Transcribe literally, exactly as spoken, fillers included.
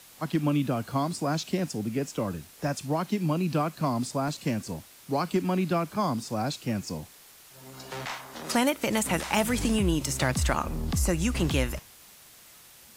rocketmoney.com slash cancel to get started. That's rocketmoney.com slash cancel. rocketmoney.com slash cancel. Planet Fitness has everything you need to start strong, so you can give